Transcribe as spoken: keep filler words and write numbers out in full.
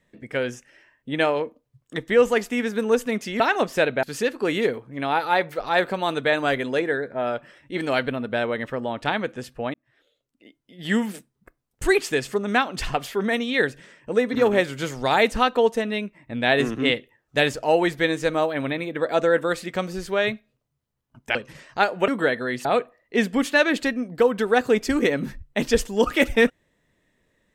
because, you know, it feels like Steve has been listening to you. I'm upset about specifically you. You know, I, I've I've come on the bandwagon later, uh, even though I've been on the bandwagon for a long time at this point. You've preached this from the mountaintops for many years. David Yohez just rides hot goaltending, and that is mm-hmm. it. That has always been his M O, and when any other adversity comes his way, that, uh, what do Gregory's out is Buchnevich didn't go directly to him and just look at him